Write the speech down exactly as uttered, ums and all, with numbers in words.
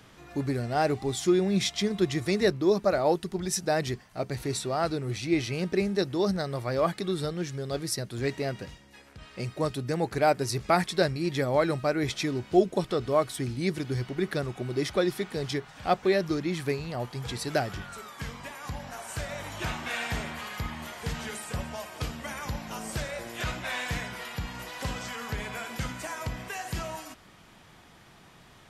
O bilionário possui um instinto de vendedor para a autopublicidade, aperfeiçoado nos dias de empreendedor na Nova York dos anos mil novecentos e oitenta. Enquanto democratas e parte da mídia olham para o estilo pouco ortodoxo e livre do republicano como desqualificante, apoiadores veem autenticidade.